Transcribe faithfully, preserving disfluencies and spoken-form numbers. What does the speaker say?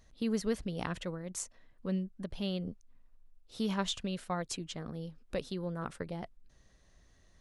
He was with me afterwards. When the pain, he hushed me far too gently, but he will not forget.